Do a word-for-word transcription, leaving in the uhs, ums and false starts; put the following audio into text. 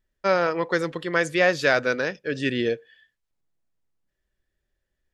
uma uma coisa um pouquinho mais viajada, né? Eu diria.